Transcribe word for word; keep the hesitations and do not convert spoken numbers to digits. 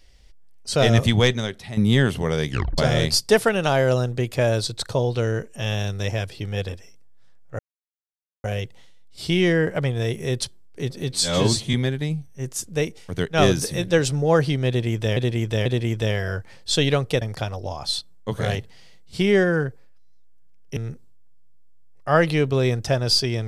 So, and if you wait another ten years, what are they going to so pay? It's different in Ireland because it's colder and they have humidity, right? Right here, I mean, they it's it, it's no just, humidity. It's they or there no, is th there's more humidity there, humidity there, humidity there, so you don't get any kind of loss. Okay, right here, in arguably in Tennessee and